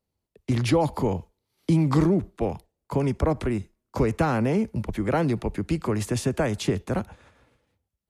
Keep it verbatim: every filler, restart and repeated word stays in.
il gioco in gruppo con i propri coetanei, un po' più grandi, un po' più piccoli, stessa età, eccetera,